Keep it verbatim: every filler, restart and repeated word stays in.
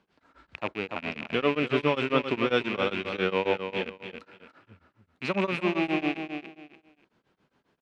다구에 여러분 죄송하지만 도배하지 말아주세요. 예. 이상우 선수